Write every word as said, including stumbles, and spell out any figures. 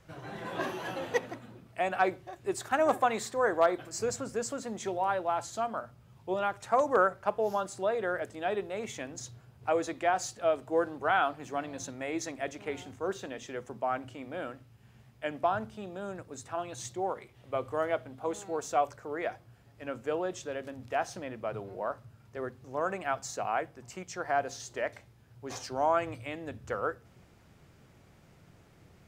And I, it's kind of a funny story, right? So this was, this was in July last summer. Well, in October, a couple of months later, at the United Nations, I was a guest of Gordon Brown, who's running this amazing Education First initiative for Ban Ki-moon. And Ban Ki-moon was telling a story about growing up in post-war South Korea in a village that had been decimated by the war. They were learning outside. The teacher had a stick, was drawing in the dirt.